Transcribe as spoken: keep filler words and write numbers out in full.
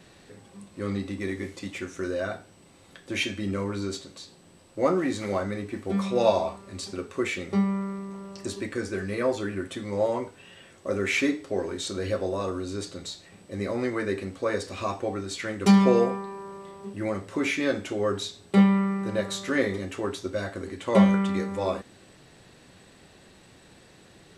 You'll need to get a good teacher for that. There should be no resistance. One reason why many people claw instead of pushing is because their nails are either too long or they're shaped poorly, so they have a lot of resistance. And the only way they can play is to hop over the string to pull. You want to push in towards the next string and towards the back of the guitar to get volume.